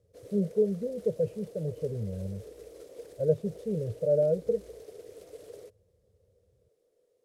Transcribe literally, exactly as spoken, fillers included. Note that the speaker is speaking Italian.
un convinto fascista mussoliniano. Alla Sicilia, fra l'altro,